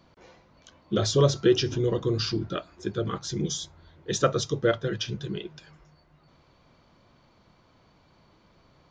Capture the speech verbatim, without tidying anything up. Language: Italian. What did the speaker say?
La sola specie finora conosciuta, Z. maximus, è stata scoperta recentemente.